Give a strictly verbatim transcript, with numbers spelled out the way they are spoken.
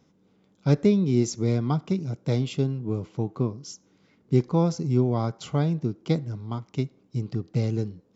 I think is where market attention will focus because you are trying to get a market into balance